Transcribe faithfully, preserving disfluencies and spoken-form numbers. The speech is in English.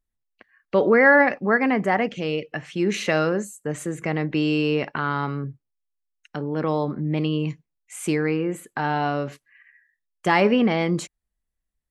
But we're we're going to dedicate a few shows. This is going to be um, a little mini series of diving into